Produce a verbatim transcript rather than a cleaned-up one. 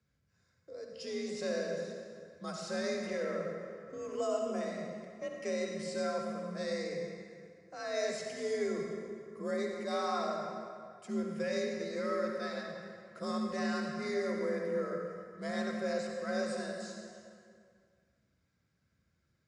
Jesus, my Savior, who loved me and gave himself for me, I ask you, great God, to invade the earth and come down here with your manifest presence